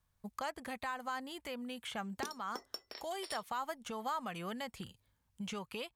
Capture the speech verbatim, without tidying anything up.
કદ ઘટાડવાની તેમની ક્ષમતામાં કોઈ તફાવત જોવા મળ્યો નથી. જો કે